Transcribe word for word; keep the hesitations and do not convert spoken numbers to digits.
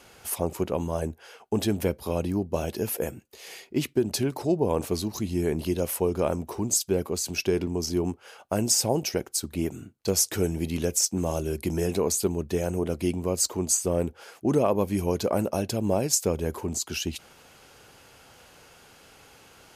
Frankfurt am Main und im Webradio Byte F M. Ich bin Till Kober und versuche hier in jeder Folge einem Kunstwerk aus dem Städelmuseum einen Soundtrack zu geben. Das können wie die letzten Male Gemälde aus der Moderne oder Gegenwartskunst sein oder aber wie heute ein alter Meister der Kunstgeschichte.